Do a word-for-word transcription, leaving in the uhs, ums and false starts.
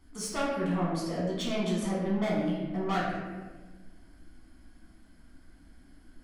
The Stockard homestead, the changes had been many and marked.